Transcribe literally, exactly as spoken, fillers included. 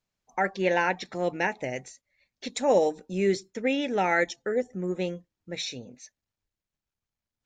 archaeological methods, Kitov used three large earth-moving machines.